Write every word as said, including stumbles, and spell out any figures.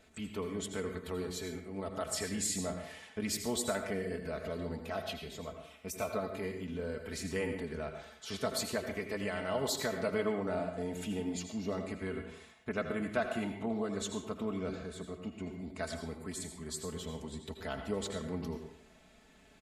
Vito, io spero che trovi una parzialissima risposta anche da Claudio Mencacci, che insomma è stato anche il presidente della Società Psichiatrica Italiana. Oscar da Verona, e infine mi scuso anche per, per la brevità che impongo agli ascoltatori, soprattutto in casi come questi in cui le storie sono così toccanti. Oscar, buongiorno.